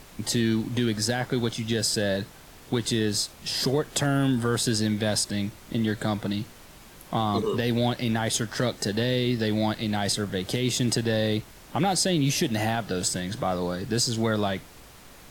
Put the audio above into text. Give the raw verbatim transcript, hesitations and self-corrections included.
to do exactly what you just said, which is short-term versus investing in your company. Um, mm-hmm. They want a nicer truck today. They want a nicer vacation today. I'm not saying you shouldn't have those things, by the way. This is where, like,